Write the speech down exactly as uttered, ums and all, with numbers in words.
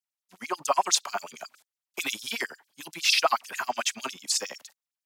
real dollars piling up. In a year, you'll be shocked at how much money you've saved.